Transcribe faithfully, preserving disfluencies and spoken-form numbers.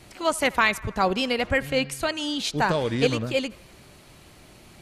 O que você faz pro taurino, ele é perfeccionista. O taurino, ele, né? ele